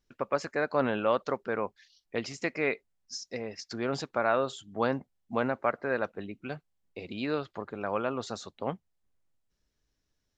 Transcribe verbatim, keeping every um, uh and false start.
el papá se queda con el otro, pero el chiste que s- eh, estuvieron separados buen, buena parte de la película, heridos porque la ola los azotó.